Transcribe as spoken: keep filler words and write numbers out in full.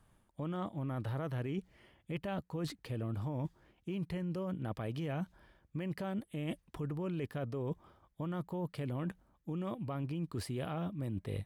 ᱚᱱᱟ ᱚᱱᱟ ᱫᱷᱟᱨᱟ ᱫᱷᱟᱨᱤ ᱮᱴᱟᱜ ᱠᱳᱪ ᱠᱷᱮᱞᱳᱰ ᱦᱚᱸ ᱤᱧ ᱴᱷᱮᱱ ᱫᱚ ᱱᱟᱯᱟᱭ ᱜᱮᱭᱟ, ᱢᱮᱱᱠᱷᱟᱱ ᱮᱸ ᱯᱷᱩᱴᱵᱚᱞ ᱞᱮᱠᱟ ᱫᱚ ᱚᱱᱟ ᱠᱚ ᱠᱷᱮᱞᱳᱰ ᱩᱱᱟᱹᱜ ᱵᱟᱝᱜᱤᱧ ᱠᱩᱥᱤᱭᱟᱜᱼᱟ ᱢᱮᱱᱛᱮ᱾